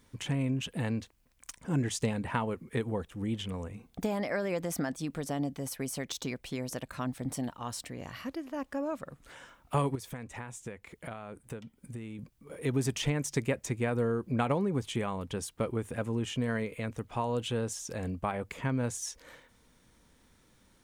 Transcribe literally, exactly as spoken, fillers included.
change and understand how it, it worked regionally. Dan, earlier this month, you presented this research to your peers at a conference in Austria. How did that go over? Oh, it was fantastic. Uh, the the it was a chance to get together not only with geologists, but with evolutionary anthropologists and biochemists